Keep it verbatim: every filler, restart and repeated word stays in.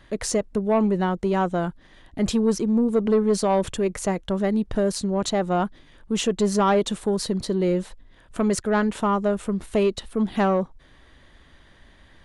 accept the one without the other, and he was immovably resolved to exact of any person whatever who should desire to force him to live, from his grandfather, from fate, from hell,